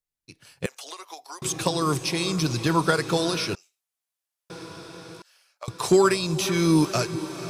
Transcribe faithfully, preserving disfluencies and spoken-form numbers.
and political groups' color of change in the Democratic coalition. According to uh,